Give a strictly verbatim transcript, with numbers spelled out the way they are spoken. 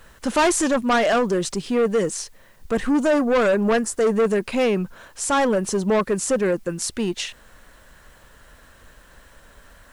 Suffice it of my elders to hear this, but who they were and whence they thither came, silence is more considerate than speech.